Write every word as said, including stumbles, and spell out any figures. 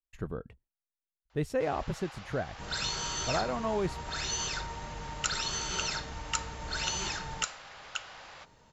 extrovert. They say opposites attract, but I don't always...